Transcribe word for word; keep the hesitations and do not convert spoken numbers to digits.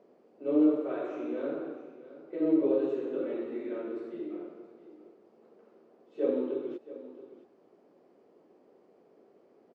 non affascina e non gode certamente di grande stima. Sia molto più